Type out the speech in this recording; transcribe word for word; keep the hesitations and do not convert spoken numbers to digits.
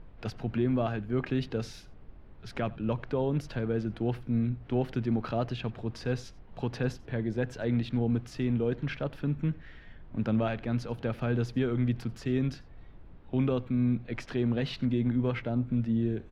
das Problem war halt wirklich, dass es gab Lockdowns, teilweise durften, durfte demokratischer Prozess, Protest per Gesetz eigentlich nur mit zehn Leuten stattfinden. Und dann war halt ganz oft der Fall, dass wir irgendwie zu zehnt Hunderten extrem Rechten gegenüberstanden, die